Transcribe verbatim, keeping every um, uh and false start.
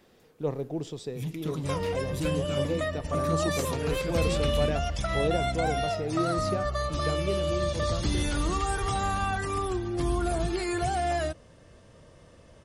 Los recursos se destinen a las líneas correctas para no superponer esfuerzos, para poder actuar en base a evidencia, y también es muy importante